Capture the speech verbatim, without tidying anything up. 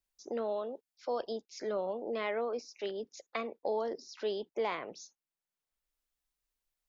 is known for its long, narrow streets and all street lamps.